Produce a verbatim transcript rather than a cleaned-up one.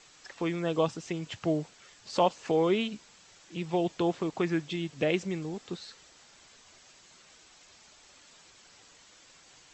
Foi um negócio assim, tipo, só foi e voltou, foi coisa de dez minutos.